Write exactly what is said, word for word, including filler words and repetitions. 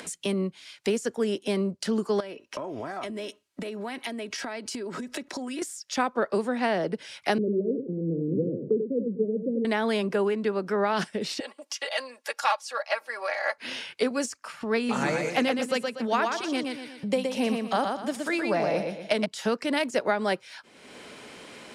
in basically in Toluca Lake. Oh, wow. And they, they went and they tried to, with the police chopper overhead and the light on, they tried to drive down an alley and go into a garage, and, and the cops were everywhere. It was crazy. I, and, and it was like, like watching, watching it, they, they came, came up the freeway, freeway and took an exit where I'm like,